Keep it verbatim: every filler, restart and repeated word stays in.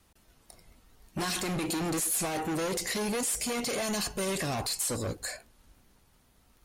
Nach dem Beginn des Zweiten Weltkrieges kehrte er nach Belgrad zurück.